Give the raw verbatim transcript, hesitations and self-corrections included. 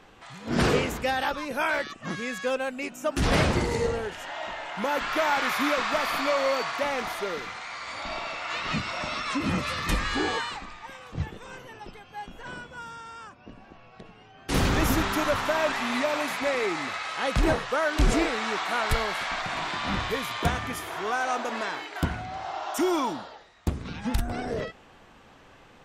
He's gotta be hurt. He's gonna need some painkillers. My God, is he a wrestler or a dancer? Listen to the fans yell his name. I can barely hear you, Carlos. His back is flat on the mat. Two.